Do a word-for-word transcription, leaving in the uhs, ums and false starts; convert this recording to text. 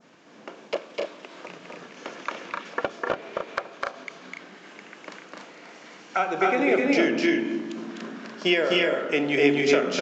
At the beginning, At the beginning of June, June here, here in New Haven Church,